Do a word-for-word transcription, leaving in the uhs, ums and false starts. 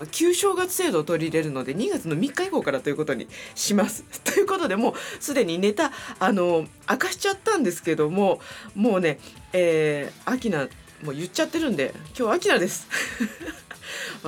旧正月制度を取り入れるのでにがつのみっか以降からということにしますということで、もうすでにネタあの明かしちゃったんですけども、もうね、えー、アキナもう言っちゃってるんで今日アキナです